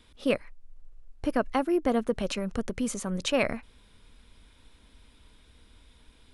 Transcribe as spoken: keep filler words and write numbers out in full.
Here. Pick up every bit of the picture and put the pieces on the chair.